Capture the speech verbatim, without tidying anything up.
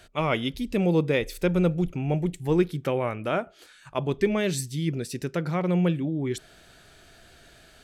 а, який ти молодець, в тебе, мабуть, мабуть великий талант, да? Або ти маєш здібності, ти так гарно малюєш.